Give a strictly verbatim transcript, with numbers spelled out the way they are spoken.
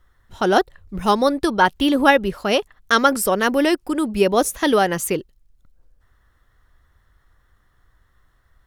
ফলত ভ্ৰমণটো বাতিল হোৱাৰ বিষয়ে আমাক জনাবলৈ কোনো ব্যৱস্থা লোৱা নাছিল।